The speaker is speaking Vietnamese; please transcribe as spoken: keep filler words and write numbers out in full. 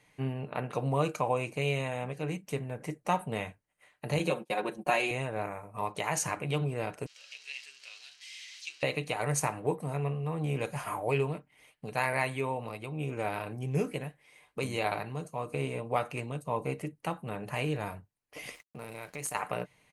Ừm, anh cũng mới coi cái, a, mấy cái clip trên, a, TikTok nè, anh thấy trong chợ Bình Tây á là họ chả sạp nó giống như là tương trước đây cái chợ nó sầm uất nó nó như là cái hội luôn á, người ta ra vô mà giống như là như nước vậy đó. Bây giờ anh mới coi cái qua kia mới coi cái TikTok nè, anh thấy là, à, cái sạp, à